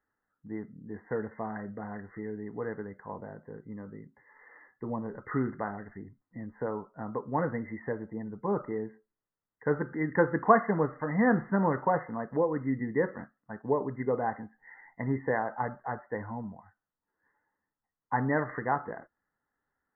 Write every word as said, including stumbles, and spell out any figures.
the the certified biography, or the whatever they call that, the you know the the one that approved biography. And so, um, but one of the things he says at the end of the book is, because the, because the question was for him, similar question, like, what would you do different? Like, what would you go back and, and he said, I'd, I'd stay home more. I never forgot that.